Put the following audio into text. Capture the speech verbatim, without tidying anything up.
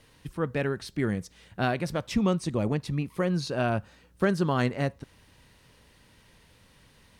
for a better experience. Uh, I guess about two months ago, I went to meet friends, uh, friends of mine at the